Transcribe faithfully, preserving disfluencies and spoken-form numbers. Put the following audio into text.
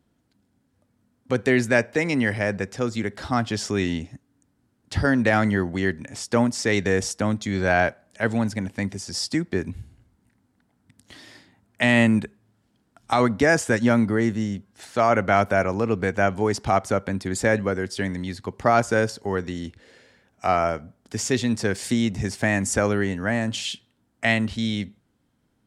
But there's that thing in your head that tells you to consciously turn down your weirdness. Don't say this, don't do that. Everyone's going to think this is stupid. And I would guess that Yung Gravy thought about that a little bit. That voice pops up into his head, whether it's during the musical process or the uh, decision to feed his fans celery and ranch. And he